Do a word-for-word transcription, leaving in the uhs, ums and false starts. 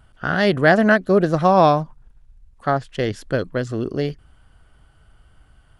I'd rather not go to the hall. Crossjay spoke resolutely.